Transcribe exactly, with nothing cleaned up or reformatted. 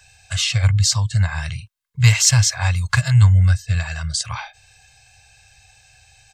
الشعر بصوت عالي، بإحساس عالي، وكأنه ممثل على مسرح.